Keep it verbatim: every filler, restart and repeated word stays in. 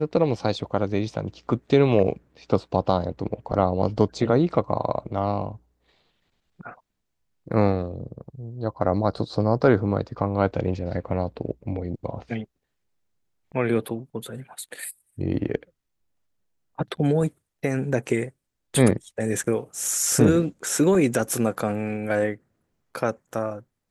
だったらもう最初から税理士さんに聞くっていうのも一つパターンやと思うから、まあどっちがいいかかな。うん。だからまあちょっとそのあたり踏まえて考えたらいいんじゃないかなと思います。はい。ありがとうございます。いえいえ。あともう一点だけちょっと聞きたいんですけど、す、すごい雑な考え方